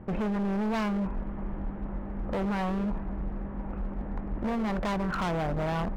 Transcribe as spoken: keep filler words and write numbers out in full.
เพลงวันนี้หรือยังรู้ไหมเรื่องนั้นกลายเป็นข่าวใหญ่ไปแล้ว